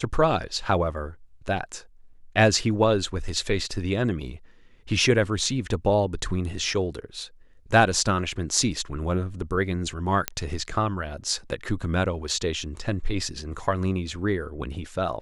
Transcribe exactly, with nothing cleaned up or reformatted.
Surprise, however, that, as he was with his face to the enemy, he should have received a ball between his shoulders. That astonishment ceased when one of the brigands remarked to his comrades that Cucumetto was stationed ten paces in Carlini's rear when he fell.